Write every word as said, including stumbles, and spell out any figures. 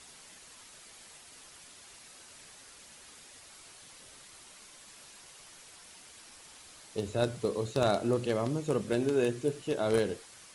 Exacto, o sea, lo que más me sorprende de esto es que, a ver,